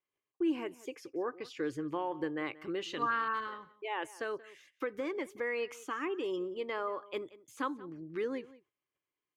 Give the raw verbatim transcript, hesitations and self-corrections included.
We had six orchestras involved in that commission. Wow. Yeah. So for them, it's very exciting, you know, and some really